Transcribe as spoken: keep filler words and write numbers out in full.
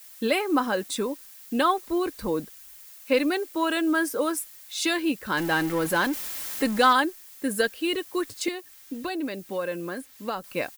لیہ محل چھُ نو پور تھوٚد ہیٚرمٮ۪ن پورن منٛز اوس شٲہی خاندان روزان تہٕ گان تہٕ ذخیرٕ کُٹھ چھِ بۄنمٮ۪ن پورن منٛز واقعہ۔